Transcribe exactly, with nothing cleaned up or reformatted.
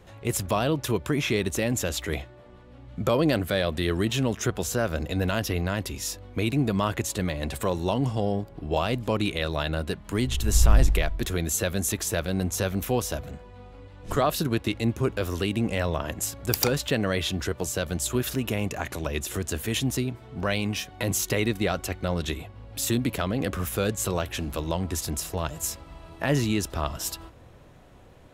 it's vital to appreciate its ancestry. Boeing unveiled the original triple seven in the nineteen nineties, meeting the market's demand for a long-haul, wide-body airliner that bridged the size gap between the seven sixty-seven and seven forty-seven. Crafted with the input of leading airlines, the first-generation triple seven swiftly gained accolades for its efficiency, range, and state-of-the-art technology, soon becoming a preferred selection for long-distance flights. As years passed,